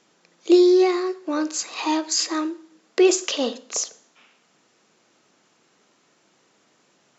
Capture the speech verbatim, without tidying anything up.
Leah wants to have some biscuits.